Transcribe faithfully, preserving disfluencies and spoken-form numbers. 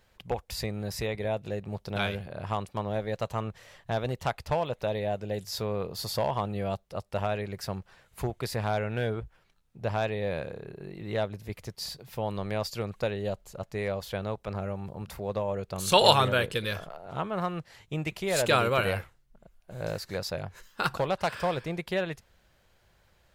bort sin seger i Adelaide mot den här Nej. Huntman, och jag vet att han även i tacktalet där i Adelaide så, så sa han ju att, att det här är liksom fokus är här och nu. Det här är jävligt viktigt för honom. Jag struntar i att, att det är Australian Open här om, om två dagar. Utan sa han är, verkligen det? Ja, men han indikerade lite det, skulle jag säga. Kolla tacktalet, indikerar lite.